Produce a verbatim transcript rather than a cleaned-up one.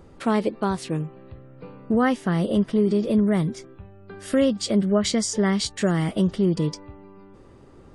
Private bathroom. Wi-Fi included in rent. Fridge and washer slash dryer included.